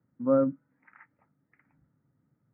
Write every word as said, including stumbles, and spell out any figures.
verb